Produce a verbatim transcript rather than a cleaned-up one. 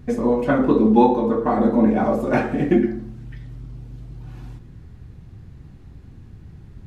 So I'm trying to put the bulk of the product on the outside.